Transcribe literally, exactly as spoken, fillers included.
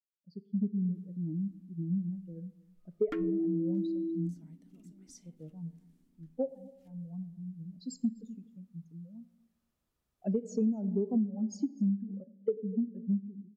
Og så kigger de ned af den anden, i den anden ende af gaden. Og derhen er moren så til datteren. I bordet, der er moren i den ene. Og så skifter synsvinklen til moren. Og lidt senere lukker moren sit vindue, og den lyd af vinduet